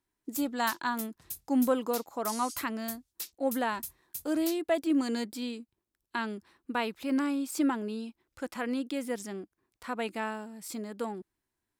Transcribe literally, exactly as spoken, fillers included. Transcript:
जेब्ला आं कुम्भलगढ़ खरंआव थाङो अब्ला ओरैबादि मोनो दि आं बायफ्लेनाय सिमांनि फोथारनि गेजेरजों थाबायगासिनो दं।